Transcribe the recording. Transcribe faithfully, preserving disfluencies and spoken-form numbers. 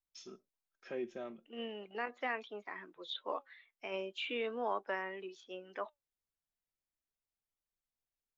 是可以这样的。嗯，那这样听起来很不错。哎，去墨尔本旅行的